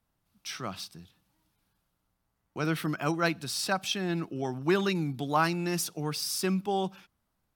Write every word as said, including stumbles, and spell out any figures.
trusted. Whether from outright deception or willing blindness or simple